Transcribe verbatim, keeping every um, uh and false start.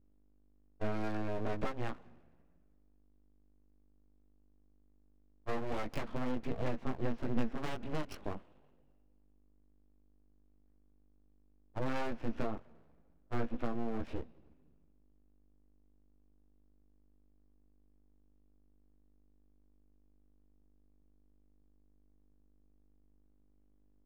Euh, la dernière. Au moins quatre-vingts épisodes, il y a quatre-vingts épisodes, je crois. Ouais, c'est ça. Ouais, c'est pas bon aussi.